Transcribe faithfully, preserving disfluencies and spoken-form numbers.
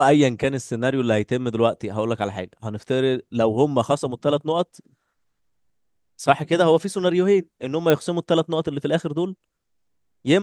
ايا كان السيناريو اللي هيتم دلوقتي، هقول لك على حاجه. هنفترض لو هم خصموا الثلاث نقط، صح كده؟ هو في سيناريوهين، ان هم يخصموا الثلاث نقط اللي في الاخر دول، يا